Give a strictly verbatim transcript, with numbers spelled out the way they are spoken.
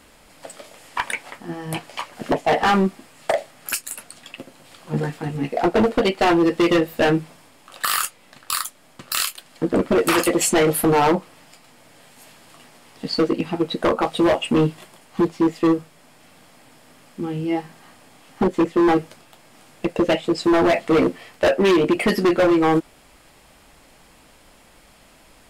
Uh, as I say, um, where do I find my? I'm going to put it down with a bit of. Um, I'm going to put it with a bit of snail for now, just so that you haven't got, got to watch me hunting through my uh, hunting through my, my possessions for my wet glue. But really, because we're going on